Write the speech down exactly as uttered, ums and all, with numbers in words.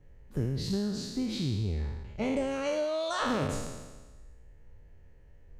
It smells fishy here, and I love it!